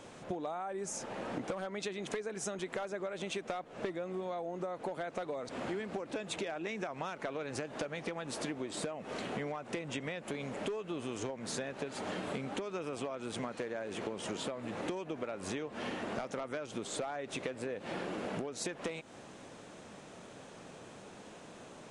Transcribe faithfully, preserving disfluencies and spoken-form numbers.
pulares. Então realmente a gente fez a lição de casa e agora a gente está pegando a onda correta agora. E o importante é que além da marca, a Lorenzetti também tem uma distribuição e um atendimento em todos os home centers, em todas as lojas de materiais de construção de todo o Brasil, através do site. Quer dizer, você tem